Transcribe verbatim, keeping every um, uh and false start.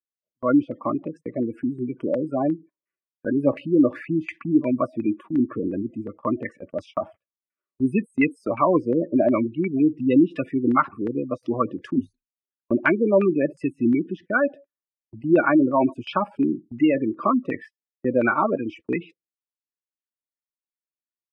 räumlicher Kontext, der kann ja physisch virtuell sein, dann ist auch hier noch viel Spielraum, was wir denn tun können, damit dieser Kontext etwas schafft. Du sitzt jetzt zu Hause in einer Umgebung, die ja nicht dafür gemacht wurde, was du heute tust. Und angenommen, du hättest jetzt die Möglichkeit, dir einen Raum zu schaffen, der dem Kontext, der deiner Arbeit entspricht,